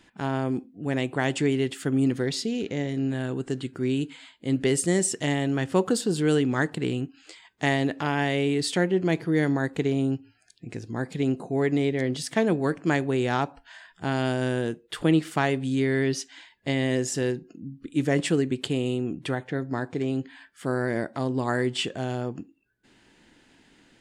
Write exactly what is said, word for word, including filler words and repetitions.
um, when I graduated from university and uh, with a degree in business. And my focus was really marketing. And I started my career in marketing, I think as marketing coordinator, and just kind of worked my way up, uh, twenty-five years as a, eventually became director of marketing for a large, uh,